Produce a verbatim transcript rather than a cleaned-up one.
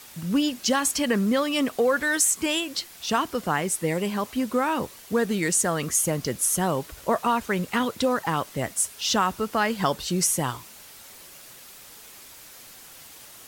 We just hit a million orders stage. Shopify's there to help you grow. Whether you're selling scented soap or offering outdoor outfits, Shopify helps you sell.